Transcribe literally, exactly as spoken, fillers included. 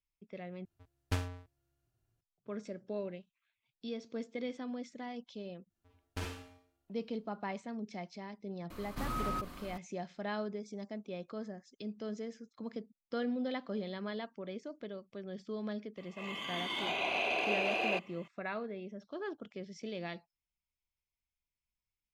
literalmente por ser pobre. Y después Teresa muestra de que, de que el papá de esta muchacha tenía plata, pero porque hacía fraudes y una cantidad de cosas. Entonces, como que todo el mundo la cogió en la mala por eso, pero pues no estuvo mal que Teresa mostrara que, que había cometido fraude y esas cosas, porque eso es ilegal.